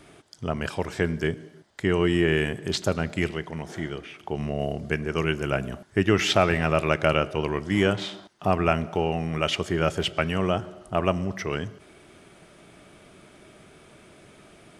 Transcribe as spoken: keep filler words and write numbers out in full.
la mejor gente que hoy eh, están aquí reconocidos como vendedores del año. Ellos salen a dar la cara todos los días, hablan con la sociedad española, hablan mucho, ¿eh?